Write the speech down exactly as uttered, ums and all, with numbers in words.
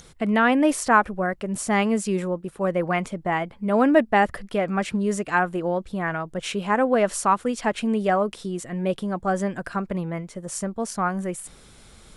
At nine they stopped work and sang as usual before they went to bed. No one but Beth could get much music out of the old piano, but she had a way of softly touching the yellow keys and making a pleasant accompaniment to the simple songs they sang.